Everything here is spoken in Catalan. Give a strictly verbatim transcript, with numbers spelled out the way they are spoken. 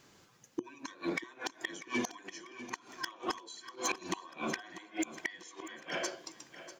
Un tancat és un conjunt que pel seu complementari és obert.